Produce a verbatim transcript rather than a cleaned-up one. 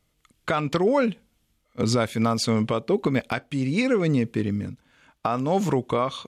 контроль за финансовыми потоками, оперирование перемен, оно в руках